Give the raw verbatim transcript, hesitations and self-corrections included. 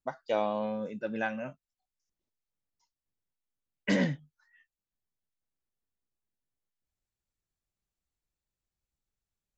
bắt cho Inter Milan nữa.